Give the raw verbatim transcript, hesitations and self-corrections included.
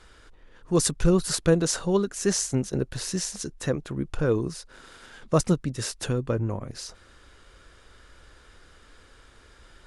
who was supposed to spend his whole existence in a persistent attempt to repose, must not be disturbed by noise.